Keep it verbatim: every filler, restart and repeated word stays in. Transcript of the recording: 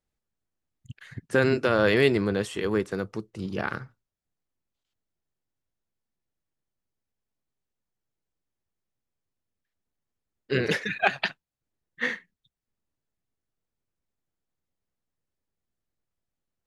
真的，因为你们的学位真的不低呀。嗯，